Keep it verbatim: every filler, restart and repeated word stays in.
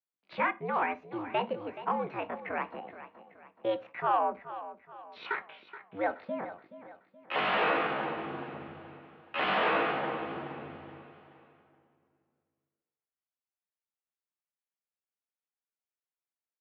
Chuck Norris invented his own type of karate. It's called Chuck Will Kill.